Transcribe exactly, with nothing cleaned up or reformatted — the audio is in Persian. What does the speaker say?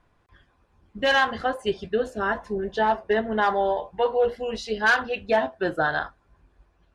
دلم میخواست یکی دو ساعت تو اون جو بمونم و با گل فروشی هم یه گپ بزنم.